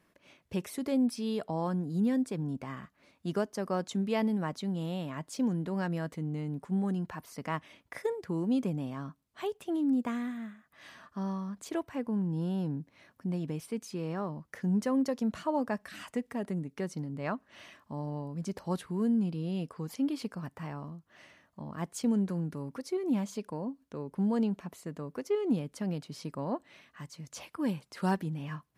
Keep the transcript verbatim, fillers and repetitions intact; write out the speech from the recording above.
백수된 지 언 이 년째입니다. 이것저것 준비하는 와중에 아침 운동하며 듣는 굿모닝 팝스가 큰 도움이 되네요. 화이팅입니다. 어, 칠오팔공님, 근데 이 메시지에요. 긍정적인 파워가 가득가득 느껴지는데요. 어, 왠지 더 좋은 일이 곧 생기실 것 같아요. 어, 아침 운동도 꾸준히 하시고 또 굿모닝 팝스도 꾸준히 애청해 주시고 아주 최고의 조합이네요.